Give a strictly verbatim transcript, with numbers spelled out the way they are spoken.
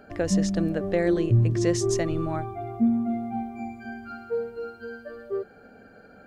ecosystem that barely exists anymore.